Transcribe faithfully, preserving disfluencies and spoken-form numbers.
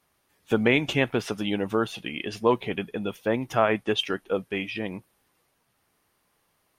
The main campus of the university is located in the Fengtai District of Beijing.